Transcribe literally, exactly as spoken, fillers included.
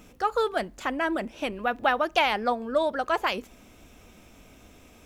ก็คือเหมือนฉันน่ะเหมือนเห็นแวบๆว่าแกลงรูปแล้วก็ใส่